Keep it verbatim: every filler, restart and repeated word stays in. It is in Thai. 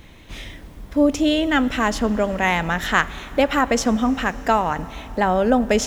ผู้ที่นำพาชมโรงแรมอะค่ะได้พาไปชมห้องพักก่อนแล้วลงไป